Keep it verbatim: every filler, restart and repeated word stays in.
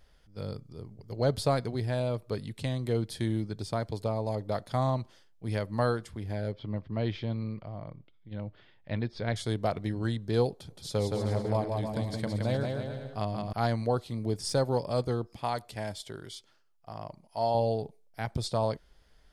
the, the, the website that we have, but you can go to the disciples dialogue dot com. We have merch. We have some information, uh, you know, and it's actually about to be rebuilt. So, so we're going to have a lot of new things coming there. there. Uh, I am working with several other podcasters, um, all apostolic